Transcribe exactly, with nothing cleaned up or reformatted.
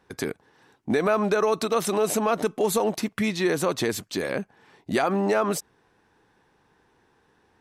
내 맘대로 뜯어쓰는 스마트 뽀송 티피지에서 제습제, 얌얌